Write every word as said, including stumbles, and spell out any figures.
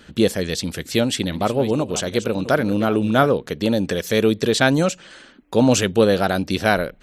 limpieza y desinfección. Sin embargo, bueno, pues hay que preguntar en un alumnado que tiene entre cero y tres años, ¿cómo se puede garantizar